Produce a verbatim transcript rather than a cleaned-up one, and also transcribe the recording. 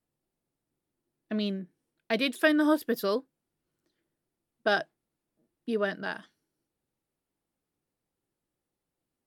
I mean, I did phone the hospital, but you weren't there.